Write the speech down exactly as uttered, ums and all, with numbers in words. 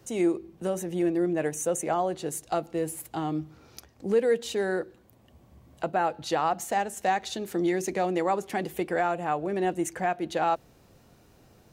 To you, those of you in the room that are sociologists, of this um, literature about job satisfaction from years ago, and they were always trying to figure out how women have these crappy jobs.